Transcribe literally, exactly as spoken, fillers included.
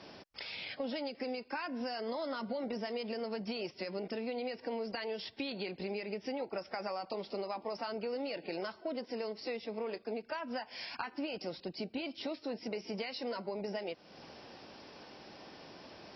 Уже не камикадзе, но на бомбе замедленного действия. В интервью немецкому изданию «Шпигель» премьер Яценюк рассказал о том, что на вопрос Ангелы Меркель, находится ли он все еще в роли камикадзе, ответил, что теперь чувствует себя сидящим на бомбе замедленного.